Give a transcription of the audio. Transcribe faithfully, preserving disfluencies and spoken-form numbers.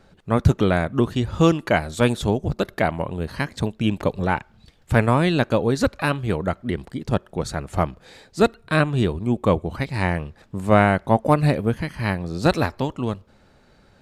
Nói thực là đôi khi hơn cả doanh số của tất cả mọi người khác trong team cộng lại. Phải nói là cậu ấy rất am hiểu đặc điểm kỹ thuật của sản phẩm, rất am hiểu nhu cầu của khách hàng và có quan hệ với khách hàng rất là tốt luôn.